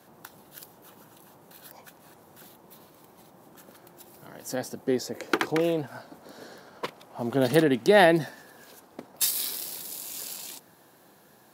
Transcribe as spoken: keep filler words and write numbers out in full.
All right, so that's the basic clean. I'm gonna hit it again.